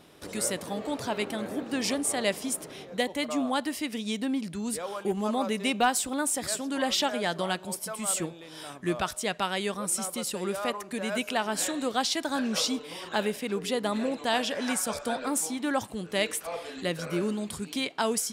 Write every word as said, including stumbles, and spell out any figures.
Que cette rencontre avec un groupe de jeunes salafistes datait du mois de février deux mille douze, au moment des débats sur l'insertion de la charia dans la Constitution. Le parti a par ailleurs insisté sur le fait que les déclarations de Rached Ghannouchi avaient fait l'objet d'un montage, les sortant ainsi de leur contexte. La vidéo non truquée a aussi